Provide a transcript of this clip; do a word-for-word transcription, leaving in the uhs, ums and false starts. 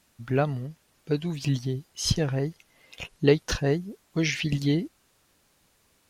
Blamont, Badouviller, Cirey, Leightreil, Hocheviller,